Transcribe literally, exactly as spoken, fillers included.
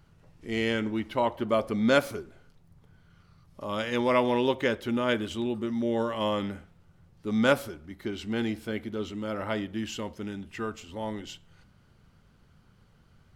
and we talked about the method. Uh, and what I want to look at tonight is a little bit more on the method, because many think it doesn't matter how you do something in the church as long as